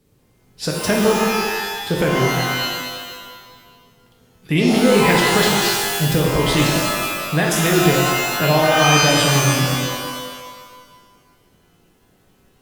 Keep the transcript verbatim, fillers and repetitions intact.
September to February. The N B A has Christmas until the postseason, and that's their day that all eyeballs are on them.